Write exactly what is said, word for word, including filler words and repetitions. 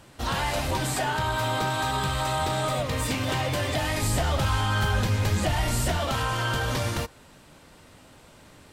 爱不上，亲爱的，燃烧吧，燃烧吧。